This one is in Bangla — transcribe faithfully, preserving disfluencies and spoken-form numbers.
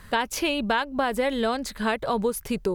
কাছেই বাগবাজার লঞ্চঘাট অবস্থিত।